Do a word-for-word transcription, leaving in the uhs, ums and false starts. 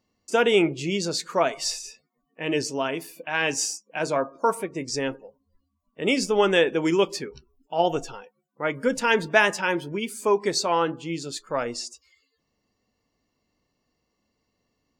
studying Jesus Christ and his life as, as our perfect example. And he's the one that, that we look to all the time, right? Good times, bad times, we focus on Jesus Christ.